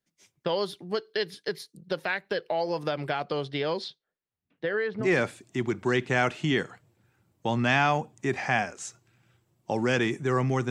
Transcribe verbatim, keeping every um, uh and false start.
those, what it's it's the fact that all of them got those deals. There is no if it would break out here. Well, now it has. Already, there are more than